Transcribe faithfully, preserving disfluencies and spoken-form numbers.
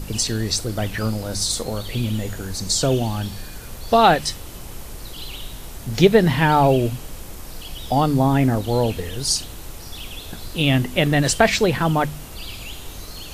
taken seriously by journalists or opinion makers and so on. But given how online our world is, and and then especially how much